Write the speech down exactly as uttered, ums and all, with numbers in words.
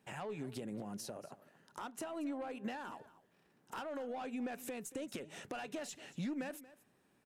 hell you're getting Juan Soto. I'm telling you right now. I don't know why you Met fans think it, but I guess you Met